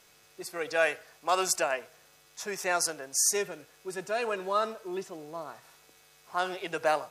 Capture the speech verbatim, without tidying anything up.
This very day, Mother's Day, two thousand seven, was a day when one little life hung in the balance.